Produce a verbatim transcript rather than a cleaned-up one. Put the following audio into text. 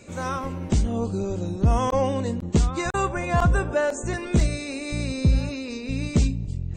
I'm so good alone, and you bring out the best in me.